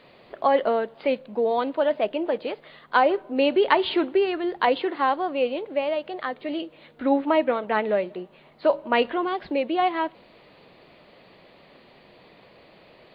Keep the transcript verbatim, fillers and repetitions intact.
or uh, say go on for a second purchase, I maybe I should be able, I should have a variant where I can actually prove my brand loyalty. So Micromax, maybe I have